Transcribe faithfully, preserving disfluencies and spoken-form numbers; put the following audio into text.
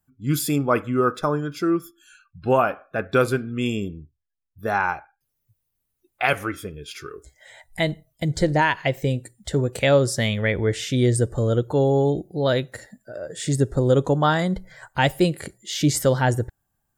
you seem like you are telling the truth, but that doesn't mean that everything is true. And and to that, I think, to what Kale is saying, right, where she is the political, like, uh, she's the political mind, I think she still has the